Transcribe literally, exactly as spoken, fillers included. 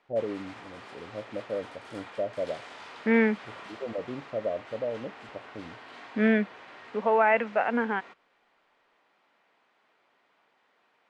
هارون الإرهاق مثلا صحيين الساعة سبعة، امم بس ما بين سبعة وسبعة ونص صحيين. امم وهو عارف بقى انا ه...